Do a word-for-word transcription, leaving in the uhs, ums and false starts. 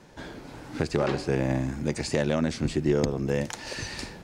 Festivales de, de Castilla y León es un sitio donde